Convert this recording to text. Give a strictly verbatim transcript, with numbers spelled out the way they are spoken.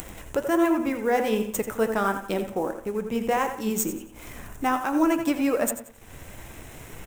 But then I would be ready to click on import. It would be that easy. Now I want to give you a